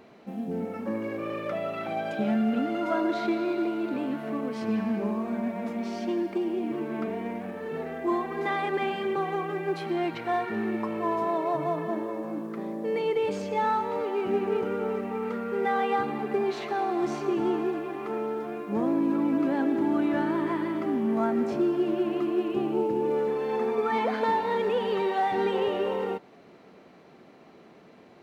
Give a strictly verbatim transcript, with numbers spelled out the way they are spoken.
甜蜜往事历历浮现我心底，无奈美梦却成空。你的相遇那样的熟悉，我永远不愿忘记。为何你远离？